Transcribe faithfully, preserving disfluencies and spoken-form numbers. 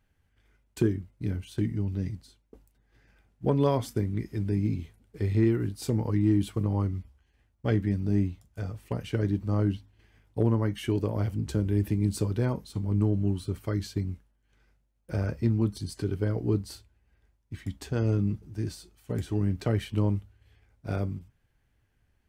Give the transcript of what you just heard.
to, you know, suit your needs. One last thing in the here is something I use when I'm maybe in the uh, flat shaded mode. I want to make sure that I haven't turned anything inside out, so my normals are facing uh, inwards instead of outwards. If you turn this face orientation on, um,